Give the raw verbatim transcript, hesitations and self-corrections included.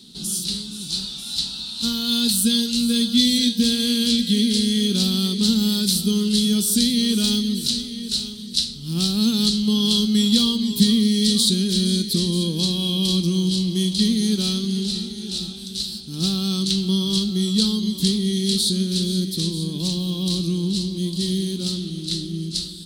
از زندگی دلگیرم، از دنیا سیرم، اما میام پیش تو آروم میگیرم، اما میام پیش تو